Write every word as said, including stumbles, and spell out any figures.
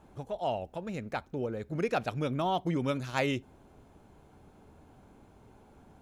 เขาก็ออกเขาไม่เห็นกักตัวเลยกูไม่ได้กลับจากเมืองนอกกูอยู่เมืองไทย